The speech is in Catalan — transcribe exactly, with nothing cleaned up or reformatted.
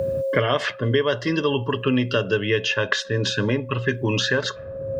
Kraft també va tindre l'oportunitat de viatjar extensament per fer concerts